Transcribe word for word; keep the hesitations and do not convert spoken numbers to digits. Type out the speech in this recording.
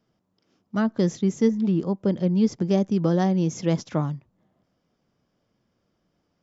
Marcus recently opened a new Spaghetti Bolognese restaurant